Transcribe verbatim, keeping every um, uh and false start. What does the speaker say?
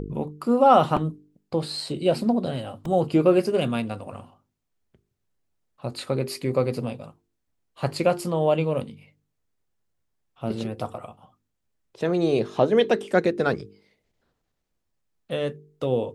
僕は半年、いや、そんなことないな。もうきゅうかげつぐらい前になるのかな。はちかげつ、きゅうかげつまえかな。はちがつの終わり頃にえち、始めたから。ちなみに、始めたきっかけって何？えーっと、